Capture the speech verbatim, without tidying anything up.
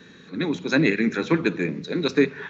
भने उसको चाहिँ हेरिङ थ्रेसोल्ड त्यतै हुन्छ हैन। जस्तै